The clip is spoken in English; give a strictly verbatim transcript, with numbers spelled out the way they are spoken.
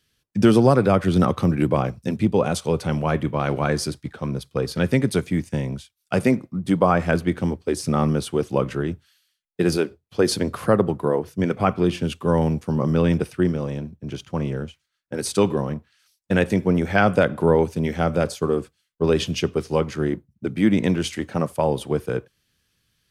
there's a lot of doctors that now come to Dubai, and people ask all the time, why Dubai? Why has this become this place? And I think it's a few things. I think Dubai has become a place synonymous with luxury. It is a place of incredible growth. I mean, the population has grown from a million to three million in just twenty years, and it's still growing. And I think when you have that growth and you have that sort of relationship with luxury, the beauty industry kind of follows with it.